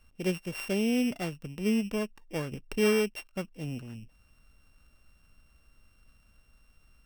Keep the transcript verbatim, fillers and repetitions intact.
It is the same as the Blue Book or the Peerage of England.